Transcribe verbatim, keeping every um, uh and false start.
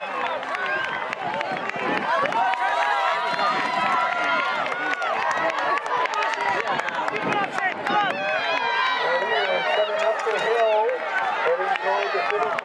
Coming up the hill, heading toward the finish.